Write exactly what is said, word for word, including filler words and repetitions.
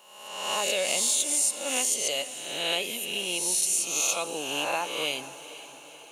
Other instruments permitted it, I might have been able to see the trouble way back when.